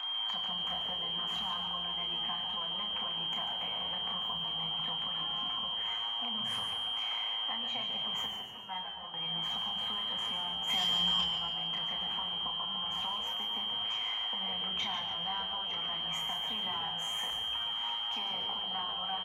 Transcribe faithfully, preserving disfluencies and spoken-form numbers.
Questa puntata del nostro angolo dedicato all'attualità e all'approfondimento politico. E non solo. Amici, anche questa settimana, come di nostro consueto, siamo in collegamento telefonico con il nostro ospite, eh, Luciano Lago, giornalista freelance che collabora